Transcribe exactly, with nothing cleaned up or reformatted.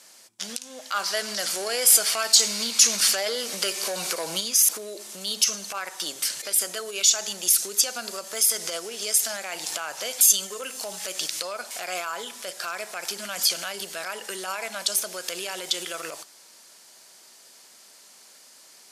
Nu avem nevoie să facem niciun fel de compromis cu niciun partid. P S D-ul ieșea din discuție pentru că P S D-ul este în realitate singurul competitor real pe care Partidul Național Liberal îl are în această bătălie a alegerilor locale.